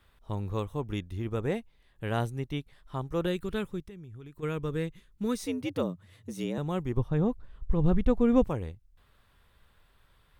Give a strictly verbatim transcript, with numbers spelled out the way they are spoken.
সংঘৰ্ষ বৃদ্ধিৰ বাবে ৰাজনীতিক সাম্প্ৰদায়িকতাৰ সৈতে মিহলি কৰাৰ বাবে মই চিন্তিত যিয়ে আমাৰ ব্যৱসায়ক প্ৰভাৱিত কৰিব পাৰে।